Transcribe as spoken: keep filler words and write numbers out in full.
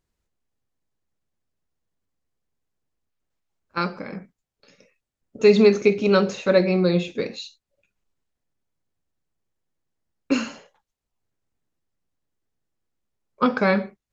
Ah, ok. Tens medo que aqui não te esfreguem bem os pés. Ok.